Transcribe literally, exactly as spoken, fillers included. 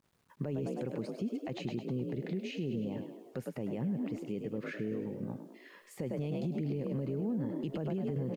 боясь пропустить очередные приключения, постоянно преследовавшие Луну. Со дня гибели Мариона и победы над